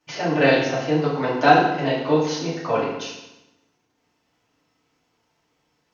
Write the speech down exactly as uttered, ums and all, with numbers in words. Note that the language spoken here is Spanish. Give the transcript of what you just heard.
en realización documental en el Goldsmiths College.